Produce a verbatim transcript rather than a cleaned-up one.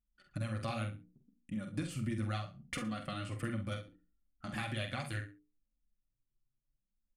I never thought I'd, you know, this would be the route toward my financial freedom, but I'm happy I got there.